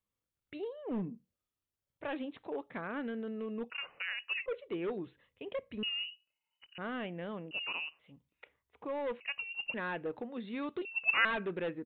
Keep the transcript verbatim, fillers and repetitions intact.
Pin pra gente colocar no, no, no, no... Pelo amor de Deus. Quem quer pin? Ai, não. Ninguém... Assim. Ficou... Ficou nada. Como o Gil, tô nada, Brasil.